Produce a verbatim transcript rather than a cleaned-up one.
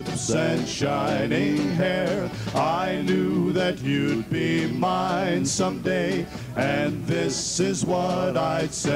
and shining hair, I knew that you'd be mine someday, and this is what I'd say.